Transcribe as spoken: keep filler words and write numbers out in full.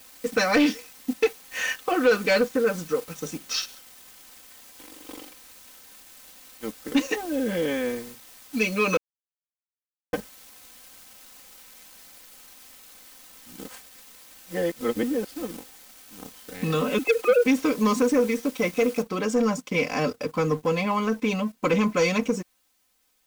Estaba ahí por rasgarse las ropas así. Ninguno. Creo que ya eso no, no sé. No, es que has visto, no sé si has visto que hay caricaturas en las que a, cuando ponen a un latino, por ejemplo, hay una que se